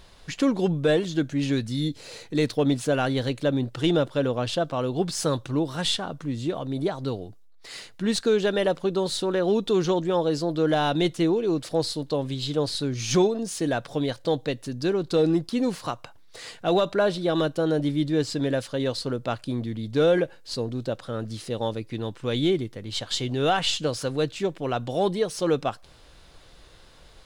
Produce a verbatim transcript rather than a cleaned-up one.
Tout le groupe belge depuis jeudi. Les trois mille salariés réclament une prime après le rachat par le groupe Simplot, rachat à plusieurs milliards d'euros. Plus que jamais la prudence sur les routes. Aujourd'hui, en raison de la météo, les Hauts-de-France sont en vigilance jaune. C'est la première tempête de l'automne qui nous frappe. À Ouaplage, hier matin, un individu a semé la frayeur sur le parking du Lidl, sans doute après un différend avec une employée. Il est allé chercher une hache dans sa voiture pour la brandir sur le parking.